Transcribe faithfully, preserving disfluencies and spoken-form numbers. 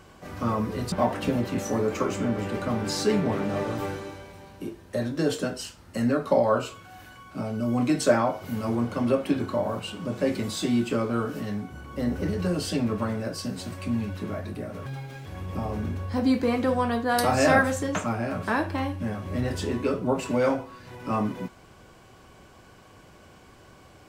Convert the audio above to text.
Um, it's an opportunity for the church members to come and see one another at a distance in their cars. Uh, no one gets out, no one comes up to the cars, but they can see each other, and, and, and it does seem to bring that sense of community back together. Um, have you been to one of those I have, services? I have. Okay. Yeah, and it's, it works well. Um,